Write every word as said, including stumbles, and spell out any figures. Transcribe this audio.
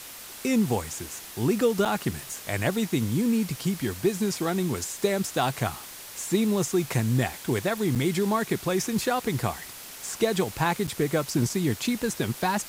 Invoices, legal documents, and everything you need to keep your business running with Stamps dot com. Seamlessly connect with every major marketplace and shopping cart. Schedule package pickups and see your cheapest and fastest